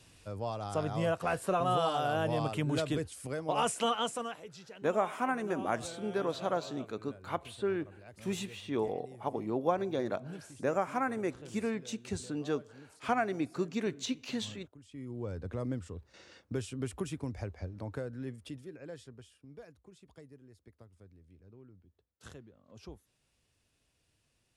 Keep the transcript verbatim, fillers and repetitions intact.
내가 하나님의 말씀대로 살았으니까 그 값을 주십시오 하고 요구하는 게 아니라 내가 하나님의 길을 지켰은즉 하나님이 그 길을 지킬 수 있.